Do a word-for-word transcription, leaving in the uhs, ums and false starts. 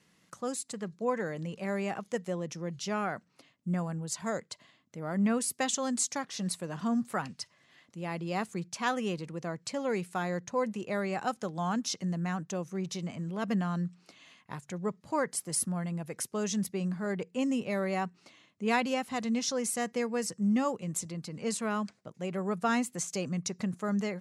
close to the border in the area of the village Rajar. No one was hurt. There are no special instructions for the home front. The I D F retaliated with artillery fire toward the area of the launch in the Mount Dov region in Lebanon. After reports this morning of explosions being heard in the area, the I D F had initially said there was no incident in Israel, but later revised the statement to confirm there